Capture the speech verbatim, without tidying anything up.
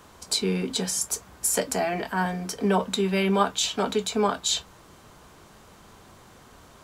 to just sit down and not do very much, not do too much.